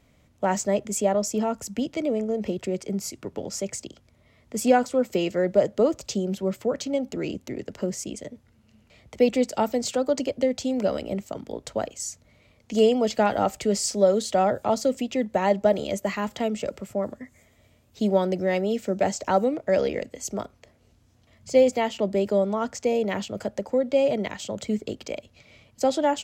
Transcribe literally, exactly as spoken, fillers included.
Last night, the Seattle Seahawks beat the New England Patriots in Super Bowl sixty. The Seahawks were favored, but both teams were fourteen and three through the postseason. The Patriots' offense struggled to get their team going and fumbled twice. The game, which got off to a slow start, also featured Bad Bunny as the halftime show performer. He won the Grammy for Best Album earlier this month. Today is National Bagel and Lox Day, National Cut the Cord Day, and National Toothache Day. It's also National